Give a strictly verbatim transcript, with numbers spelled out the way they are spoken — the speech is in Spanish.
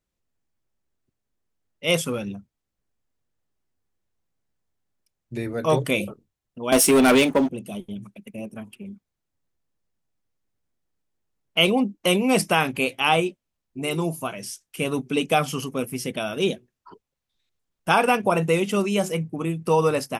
Eso es verdad. Dime tú. Ok, te voy a decir una bien complicada ya, para que te quede tranquilo. En un, en un estanque hay nenúfares que duplican su superficie cada día. Tardan cuarenta y ocho días en cubrir todo el estanque.